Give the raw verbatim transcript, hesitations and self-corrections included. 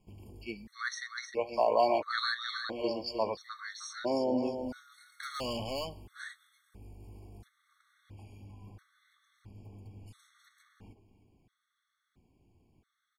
que ia falar na que a gente estava falando. Uhum.